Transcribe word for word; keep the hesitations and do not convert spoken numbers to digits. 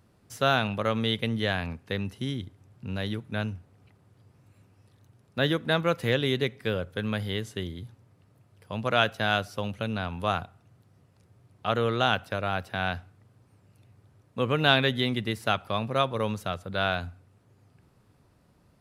สร้างบารมีกันอย่างเต็มที่ในยุคนั้นในยุคนั้นพระเถรีได้เกิดเป็นมเหสีของพระราชาทรงพระนามว่าอโรราชราชาเมื่อพระนางได้ยินกิตติศัพท์ของพระบรมศาสดา